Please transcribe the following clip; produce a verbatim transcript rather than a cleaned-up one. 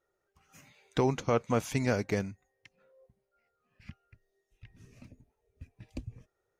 Don't hurt my finger again.